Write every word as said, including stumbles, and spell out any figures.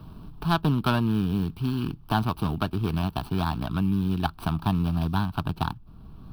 ถ้าเป็นกรณีที่การสอบสวนอุบัติเหตุในอากาศยานเนี่ยมันมีหลักสำคัญยังไงบ้างครับอาจารย์